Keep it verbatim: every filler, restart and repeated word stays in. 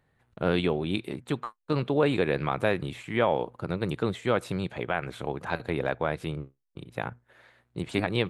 呃，有一就更多一个人嘛，在你需要可能跟你更需要亲密陪伴的时候，他可以来关心你一下。你平常你也